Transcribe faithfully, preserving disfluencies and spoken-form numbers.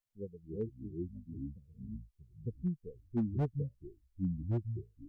The people who listen, who listen, who listen.